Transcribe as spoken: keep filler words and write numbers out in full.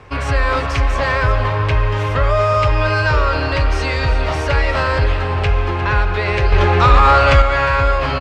Town to town, from London to Taiwan, I've been all around.